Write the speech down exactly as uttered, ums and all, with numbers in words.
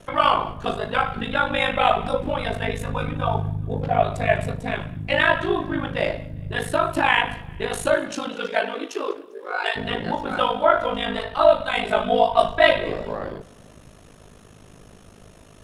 wrong. Because the, the young man brought up a good point yesterday. He said, well, you know, without time, sometimes. And I do agree with that. That sometimes there are certain children, because you got to know your children, right. that, that whoopings right. don't work on them, that other things are more effective. Right.